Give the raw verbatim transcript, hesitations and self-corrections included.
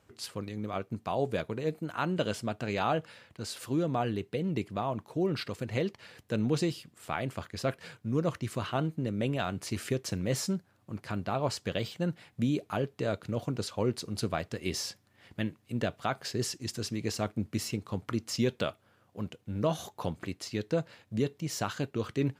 von irgendeinem alten Bauwerk oder irgendein anderes Material, das früher mal lebendig war und Kohlenstoff enthält, dann muss ich, vereinfacht gesagt, nur noch die vorhandene Menge an C vierzehn messen und kann daraus berechnen, wie alt der Knochen, das Holz und so weiter ist. Ich meine, in der Praxis ist das, wie gesagt, ein bisschen komplizierter. Und noch komplizierter wird die Sache durch den